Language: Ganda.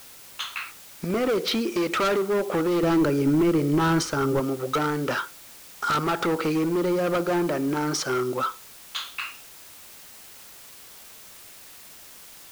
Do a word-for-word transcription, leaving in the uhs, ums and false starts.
Mmere ki etwalibwa okubeera nga y'emmere nnansangwa mu Buganda? Amatooke y'emmere y'Abaganda nnansangwa.